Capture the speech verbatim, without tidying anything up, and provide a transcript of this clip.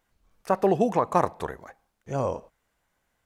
Sä oot ollut Huglan kartturi vai? Joo.